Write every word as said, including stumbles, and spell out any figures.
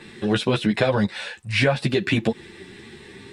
We're supposed to be covering just to get people